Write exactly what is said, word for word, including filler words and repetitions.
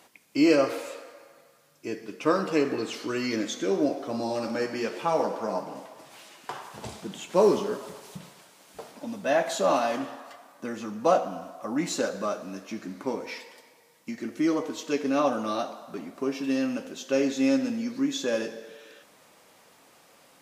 If it, the turntable is free and it still won't come on, it may be a power problem. The disposer, on the back side, there's a button, a reset button that you can push. You can feel if it's sticking out or not, but you push it in, and if it stays in, then you've reset it.